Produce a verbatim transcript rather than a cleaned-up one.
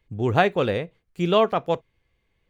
বুঢ়াই কলে কিলৰ তাপত